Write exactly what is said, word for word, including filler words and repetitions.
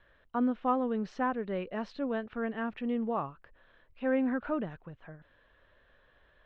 On the following Saturday, Esther went for an afternoon walk, carrying her kodak with her.